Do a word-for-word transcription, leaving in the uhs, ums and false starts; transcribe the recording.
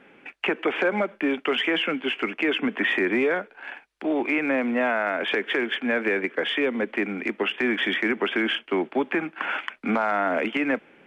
και το θέμα των σχέσεων της Τουρκίας με τη Συρία, που είναι μια, σε εξέλιξη μια διαδικασία με την υποστήριξη, ισχυρή υποστήριξη του Πούτιν, να γίνει